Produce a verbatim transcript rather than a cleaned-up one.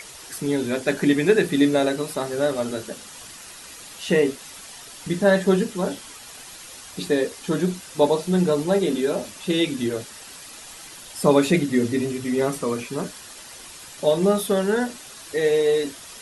kısmı yazıyor. Hatta klibinde de filmle alakalı sahneler var zaten. Şey, bir tane çocuk var. İşte çocuk babasının gazına geliyor. Şeye gidiyor. Savaşa gidiyor. Birinci Dünya Savaşı'na. Ondan sonra ee,